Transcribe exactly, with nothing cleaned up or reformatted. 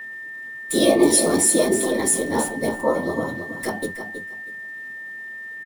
Tiene su asiento en la ciudad de Córdoba, capital.